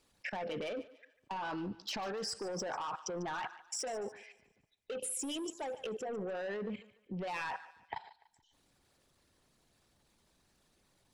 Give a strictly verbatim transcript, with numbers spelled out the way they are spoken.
credited. Um, charter schools are often not. So it seems like it's a word that